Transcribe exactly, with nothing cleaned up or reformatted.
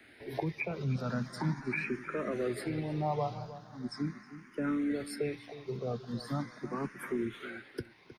guca inzaratsi gushika abazimu n'abanzi cyangwa se kuraguza ku bapfuye